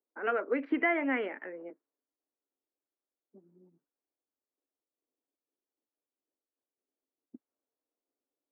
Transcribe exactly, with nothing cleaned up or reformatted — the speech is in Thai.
เราแบบอุ๊ยคิดได้ยังไงอะอะไรเงี้ยอืม